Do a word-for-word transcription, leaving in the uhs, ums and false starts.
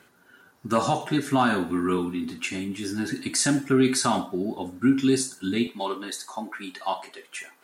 The Hockley Flyover Road interchange is an exemplary example of brutalist late-modernist concrete architecture.